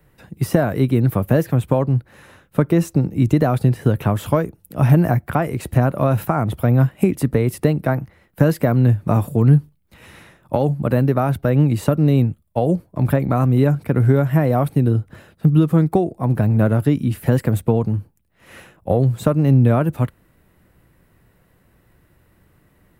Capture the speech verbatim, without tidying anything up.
især ikke inden for faldskærmssporten, for gæsten i dette afsnit hedder Claus Røg, og han er grej-ekspert og erfaren springer helt tilbage til dengang faldskærmene var runde. Og hvordan det var at springe i sådan en, og omkring meget mere, kan du høre her i afsnittet, som byder på en god omgang nørderi i faldskærmssporten. Og sådan en nørdepodcast